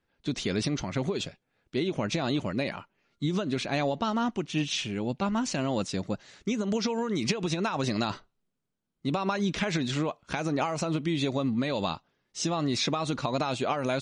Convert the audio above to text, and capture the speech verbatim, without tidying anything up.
就铁了心闯社会去，别一会儿这样一会儿那样，一问就是哎呀我爸妈不支持，我爸妈想让我结婚，你怎么不说说你这不行那不行呢？你爸妈一开始就是说孩子你二十三岁必须结婚，没有吧？希望你十八岁考个大学，二十来